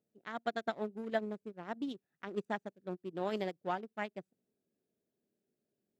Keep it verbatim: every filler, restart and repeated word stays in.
Yung apat na taong gulang na si Rabi ang isa sa tatlong Pinoy na nag-qualify kasi